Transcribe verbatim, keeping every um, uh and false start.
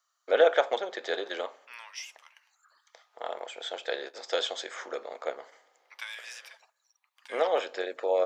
Mais là, à Clairefontaine, où t'étais allé déjà? Non, je suis pas allé. Ah, moi, je me souviens, j'étais allé des installations, c'est fou là-bas quand même. T'avais visité? T'avais fait Non, quoi? j'étais allé pour,